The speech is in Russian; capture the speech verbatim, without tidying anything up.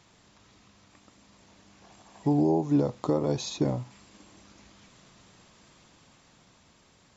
ловля карася